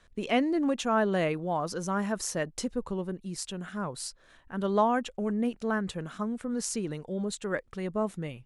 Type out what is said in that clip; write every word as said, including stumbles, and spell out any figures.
The end in which I lay was, as I have said, typical of an Eastern house, and a large ornate lantern hung from the ceiling almost directly above me.